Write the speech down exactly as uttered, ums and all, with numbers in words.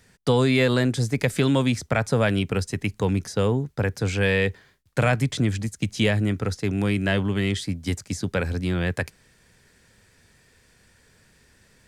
To je len, čo sa týka filmových spracovaní proste tých komiksov, pretože tradične vždycky tiahnem proste moji najobľúbenejší detskí superhrdinovia, tak